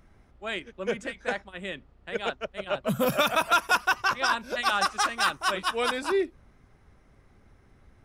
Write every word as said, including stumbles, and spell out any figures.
Wait, let me take back my hint. Hang on, hang on. hang on, hang on, just hang on. Wait. Which one is he?